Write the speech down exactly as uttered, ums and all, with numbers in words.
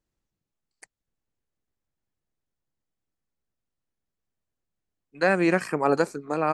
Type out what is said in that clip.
ده بيرخم على ده في الملعب.